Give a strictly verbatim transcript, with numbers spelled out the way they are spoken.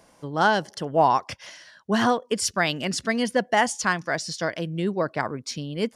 love to walk. Well, it's spring, and spring is the best time for us to start a new workout routine. It's